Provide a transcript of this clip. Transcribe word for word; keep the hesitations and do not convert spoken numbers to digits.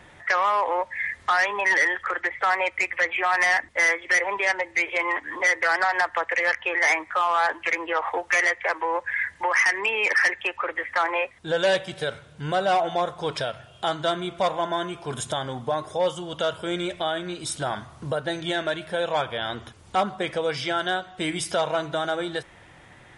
سواء آین الکردستان پیک بجیانه جبر هندی هم بجن دانانا پاتریارکی لعنکا و گرنگی خو گلک ابو بو حمی خلکی کردستانی للاکی تر ملا عمر کوچر اندامی پارلمانی کردستان و بانکخواز و ترخوینی آینی اسلام بدنگی امریکای راگەیاند ئەم پێکەوە ژیانە پێویستە ڕەنگدانەوەی لە